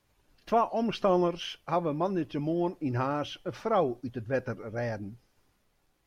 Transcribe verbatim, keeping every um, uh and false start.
Twa omstanners hawwe moandeitemoarn yn Harns in frou út it wetter rêden.